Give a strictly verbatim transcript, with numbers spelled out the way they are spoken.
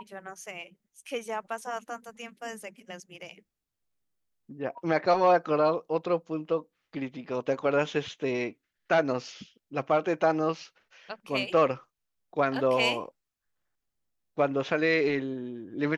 Yo no sé, es que ya ha pasado tanto tiempo desde que las miré. Ya, me acabo de acordar otro punto crítico. ¿Te acuerdas este Thanos? La parte de Thanos Ok, con Thor. ok. Cuando, cuando sale el, le